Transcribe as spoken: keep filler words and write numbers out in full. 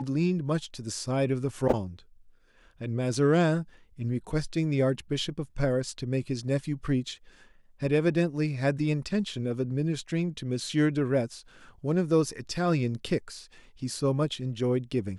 leaned much to the side of the Fronde, and Mazarin, in requesting the Archbishop of Paris to make his nephew preach, had evidently had the intention of administering to Monsieur de Retz one of those Italian kicks he so much enjoyed giving.